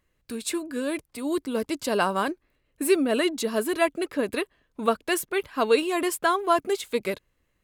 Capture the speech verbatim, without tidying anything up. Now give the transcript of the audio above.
تہۍ چھو گٲڑۍ تیوٗت لوتِہ چلاوان ز مےٚ لٔج جہازٕ رٹنہٕ خٲطرٕ وقتس پیٹھ ہوٲیی اڈس تام واتنٕچ فکر۔